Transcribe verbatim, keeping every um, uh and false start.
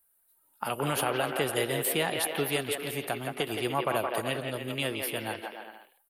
Algunos hablantes de herencia estudian explícitamente el idioma para obtener un dominio adicional.